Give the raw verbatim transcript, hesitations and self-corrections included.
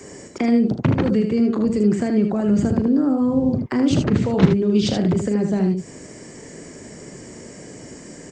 And people, they think ukuthi ngisanekwalo something. No, and before we know each other,